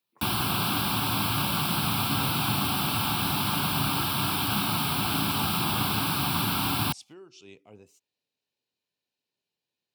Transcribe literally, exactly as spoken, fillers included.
Spiritually are the th-